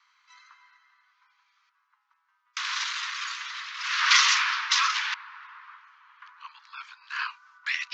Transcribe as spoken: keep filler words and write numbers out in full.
I'm eleven now, bitch.